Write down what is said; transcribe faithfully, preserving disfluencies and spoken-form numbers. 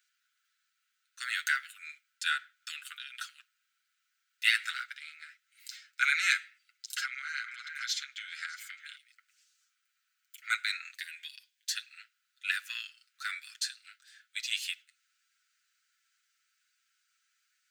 ก็มีโอกาสว่าคุณจะโดนคนอื่นเขาแย่งตลาดไปได้ง่ายๆดังนั้นเนี่ยคำว่า what question do you have for me มันเป็นการบอกถึง level คำบอกถึงวิธีคิด